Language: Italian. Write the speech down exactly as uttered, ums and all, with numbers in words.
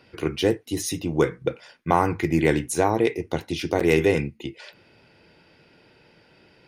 progetti e siti web, ma anche di realizzare e partecipare a eventi,